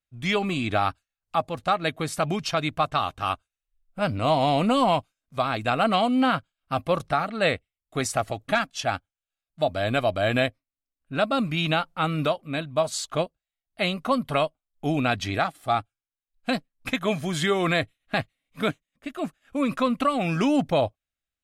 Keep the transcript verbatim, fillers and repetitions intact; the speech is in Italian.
Dio mira a portarle questa buccia di patata. Ah no, no, vai dalla nonna a portarle questa focaccia. Va bene, va bene. La bambina andò nel bosco e incontrò una giraffa. Eh, che confusione! Eh, che conf- incontrò un lupo.